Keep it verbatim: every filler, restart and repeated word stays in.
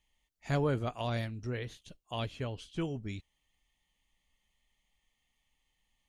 However I am dressed, I shall still be